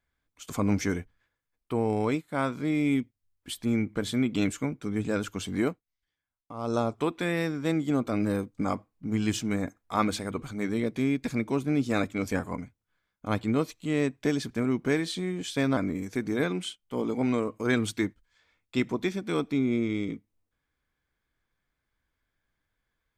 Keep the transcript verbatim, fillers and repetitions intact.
στο Phantom Fury. Το είχα δει στην περσινή Gamescom του δύο χιλιάδες είκοσι δύο, αλλά τότε δεν γινόταν να μιλήσουμε άμεσα για το παιχνίδι, γιατί τεχνικώς δεν είχε ανακοινωθεί ακόμη. Ανακοινώθηκε τέλη Σεπτεμβρίου πέρυσι σε Nani θρι ντι Realms, το λεγόμενο Realms Deep, και υποτίθεται ότι